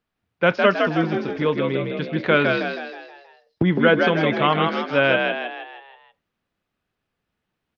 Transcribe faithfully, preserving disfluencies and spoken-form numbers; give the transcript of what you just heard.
that starts to lose its appeal to me, just because we've read so many comics that